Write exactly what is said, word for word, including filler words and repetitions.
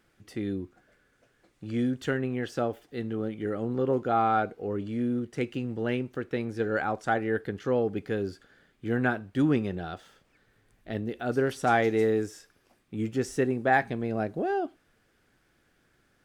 to you turning yourself into a, your own little god, or you taking blame for things that are outside of your control because you're not doing enough. And the other side is you just sitting back and being like, well,